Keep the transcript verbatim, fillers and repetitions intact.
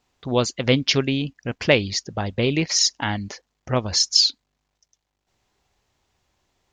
was eventually replaced by bailiffs and provosts.